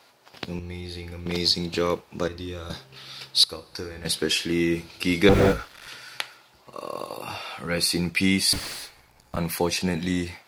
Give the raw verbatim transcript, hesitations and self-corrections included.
Amazing, amazing job by the uh, sculptor, and especially Giga. Uh, rest in peace. Unfortunately,